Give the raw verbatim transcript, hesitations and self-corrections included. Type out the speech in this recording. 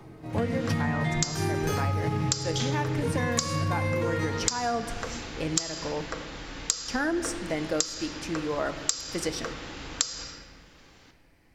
or your child's healthcare provider. So if you have concerns about you or your child in medical terms, then go speak to your physician.